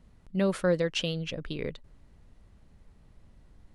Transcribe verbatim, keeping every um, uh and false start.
No further change appeared.